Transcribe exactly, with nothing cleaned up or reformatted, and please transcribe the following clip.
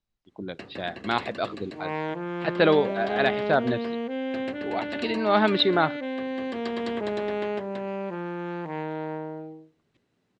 في كل الأشياء، ما أحب أخذل أحد، حتى لو على حساب نفسي. وأعتقد إنه أهم شيء ما